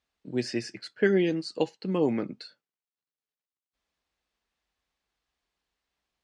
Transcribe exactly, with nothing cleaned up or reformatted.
with his experience of the moment.